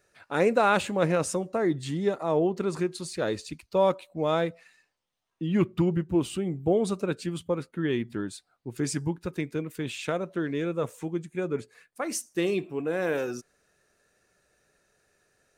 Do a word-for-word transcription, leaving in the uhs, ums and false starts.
Ainda acho uma reação tardia a outras redes sociais. TikTok, Quai e YouTube possuem bons atrativos para os creators. O Facebook está tentando fechar a torneira da fuga de criadores. Faz tempo, né?